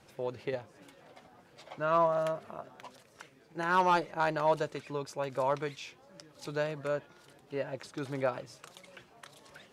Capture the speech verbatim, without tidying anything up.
food here. Now, uh, now I, I know that it looks like garbage today, but yeah, excuse me guys.